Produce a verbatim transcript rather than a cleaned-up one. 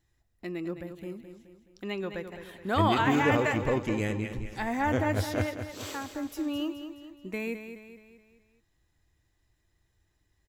And then go and back then in. Go and then go and back. Then go back. No, I had that. Pokey, Andy. I had that shit happen to me. They